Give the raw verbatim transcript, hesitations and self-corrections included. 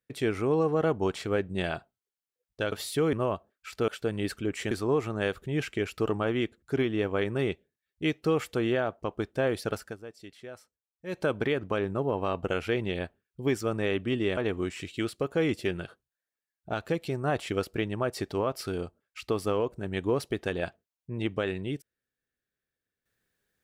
тяжелого рабочего дня. Так все ино, что, что не исключено изложенное в книжке «Штурмовик. Крылья войны», и то, что я попытаюсь рассказать сейчас, это бред больного воображения, вызванный обилием обезболивающих и успокоительных. А как иначе воспринимать ситуацию, что за окнами госпиталя не больница?